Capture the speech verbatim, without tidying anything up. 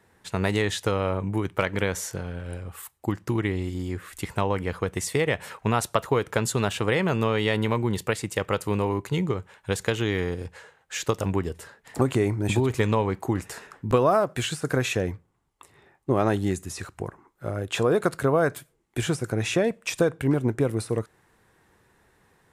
Надеюсь, что будет прогресс в культуре и в технологиях в этой сфере. У нас подходит к концу наше время, но я не могу не спросить тебя про твою новую книгу. Расскажи, что там будет. Окей, значит, будет ли новый культ? Была «Пиши, сокращай». Ну, она есть до сих пор. Человек открывает «Пиши, сокращай», читает примерно первые сорок